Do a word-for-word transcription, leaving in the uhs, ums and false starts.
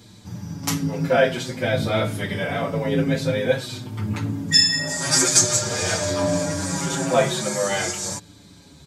Okay, just in case I have figured it out, I don't want you to miss any of this. Yeah. Just placing them around.